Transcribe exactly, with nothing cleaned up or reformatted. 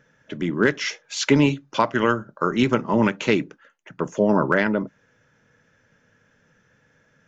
To be rich, skinny, popular, or even own a cape to perform a random